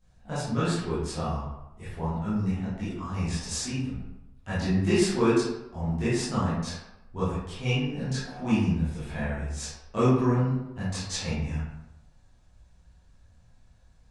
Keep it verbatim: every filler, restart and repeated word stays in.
as most woods are, if one only had the eyes to see them. And in this wood, on this night, were the king and queen of the fairies, Oberon and Titania.